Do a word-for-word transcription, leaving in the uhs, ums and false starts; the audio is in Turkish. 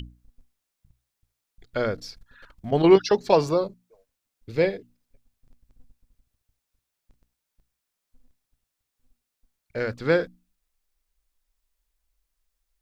Evet. Monolog çok fazla ve evet ve